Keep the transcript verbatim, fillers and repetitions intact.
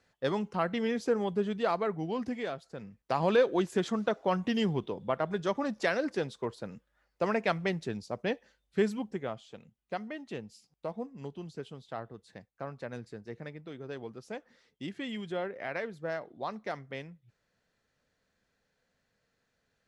এবং থার্টি মিনিটসের মধ্যে যদি আবার গুগল থেকে আসতেন তাহলে ওই সেশনটা কন্টিনিউ হতো। বাট আপনি যখনই চ্যানেল চেঞ্জ করছেন, তার মানে ক্যাম্পেইন চেঞ্জ, আপনি ফেসবুক থেকে আসছেন, ক্যাম্পেইন চেঞ্জ, তখন নতুন সেশন স্টার্ট হচ্ছে, কারণ চ্যানেল চেঞ্জ। এখানে কিন্তু ওই কথাই বলতেছে, if a user arrives by one campaign